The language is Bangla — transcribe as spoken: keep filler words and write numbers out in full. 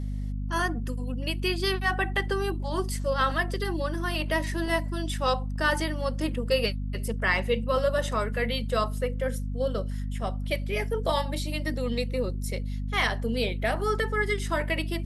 আহ দুর্নীতির যে ব্যাপারটা তুমি বলছো, আমার যেটা মনে হয় এটা আসলে এখন সব কাজের মধ্যে ঢুকে গেছে, প্রাইভেট বলো বা সরকারি জব সেক্টর বলো, সব ক্ষেত্রে এখন কম বেশি কিন্তু দুর্নীতি হচ্ছে। হ্যাঁ, তুমি এটা বলতে পারো যে সরকারি ক্ষেত্রে